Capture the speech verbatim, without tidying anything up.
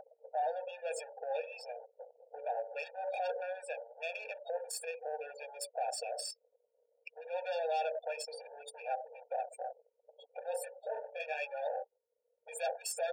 following as employees and with our labor partners and many important stakeholders in this process, we know there are a lot of places in which we have to be thoughtful. The most important thing I know is that we start